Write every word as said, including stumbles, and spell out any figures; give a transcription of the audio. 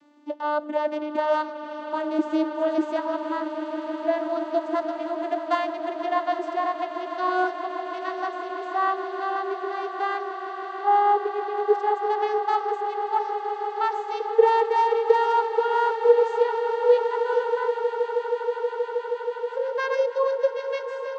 Berada di dalam kondisi polis yang lemah, dan untuk satu minggu ke depan diperkirakan secara teknikal kemungkinan masih bisa mengalami kenaikan uh, begitu secara fundamental meskipun masih berada di dalam bola polis yang weak atau lemah. Sementara itu untuk indeks